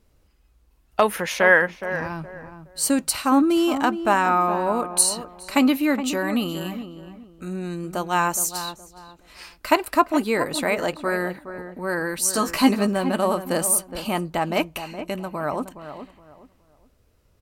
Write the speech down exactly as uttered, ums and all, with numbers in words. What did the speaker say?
Oh, for sure. Oh, for sure. Yeah. Yeah. So tell me tell about, about kind of your kind journey, of your journey. Mm, the last, the last kind of couple kind years, couple right? Years, like we're, right? we're we're still we're kind of in the middle of this pandemic, pandemic in the world. In the world.